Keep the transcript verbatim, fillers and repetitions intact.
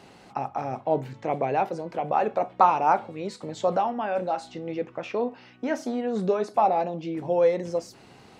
a, a, óbvio, trabalhar, fazer um trabalho para parar com isso, começou a dar um maior gasto de energia pro cachorro, e assim os dois pararam de roer as